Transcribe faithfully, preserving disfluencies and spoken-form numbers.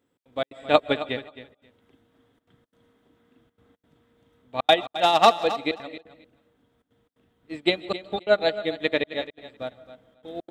भाई साहब बच गए, भाई साहब बच गए। इस गेम को थोड़ा रश गेम प्ले करेंगे इस बार,